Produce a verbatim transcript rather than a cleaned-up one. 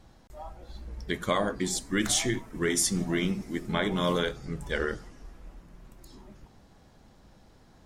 The car is British racing green with magnolia interior.